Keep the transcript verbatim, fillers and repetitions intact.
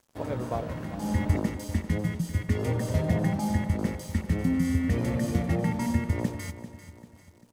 for everybody.